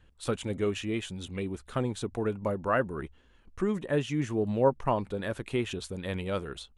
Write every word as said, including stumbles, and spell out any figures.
Such negotiations, made with cunning supported by bribery, proved as usual more prompt and efficacious than any others.